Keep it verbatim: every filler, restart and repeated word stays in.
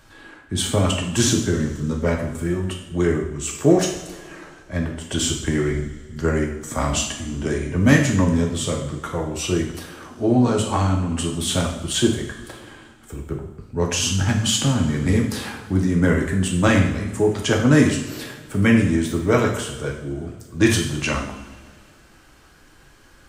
is fast disappearing from the battlefield where it was fought, and it's disappearing very fast indeed. Imagine on the other side of the Coral Sea all those islands of the South Pacific, Philip Rogerson Hammerstein in here, with the Americans mainly fought the Japanese. For many years the relics of that war littered the jungle.